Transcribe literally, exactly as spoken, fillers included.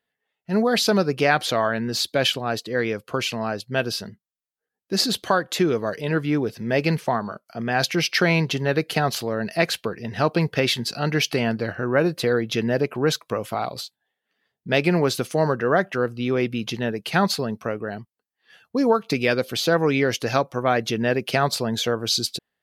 and where some of the gaps are in this specialized area of personalized medicine. This is part two of our interview with Megan Farmer, a master's-trained genetic counselor and expert in helping patients understand their hereditary genetic risk profiles. Megan was the former director of the U A B Genetic Counseling Program. We worked together for several years to help provide genetic counseling services to